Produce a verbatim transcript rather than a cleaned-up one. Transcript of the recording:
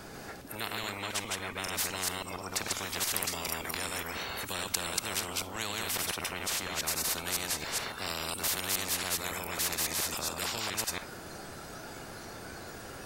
Not knowing much maybe about Islam, we would typically just put them all on together. But uh, there was a real difference between Shiite and Sunni, and uh, the Sunni and the Holy Name, uh, the Holy